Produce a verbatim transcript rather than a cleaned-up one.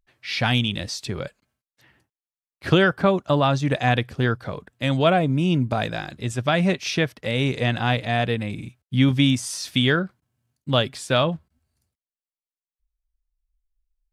shininess to it. Clear coat allows you to add a clear coat. And what I mean by that is if I hit Shift A and I add in a U V sphere, like so,